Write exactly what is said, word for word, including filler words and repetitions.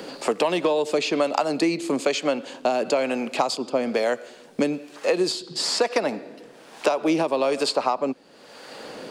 for Donegal fishermen, and indeed from fishermen uh, down in Castletownbere. I mean, it is sickening that we have allowed this to happen.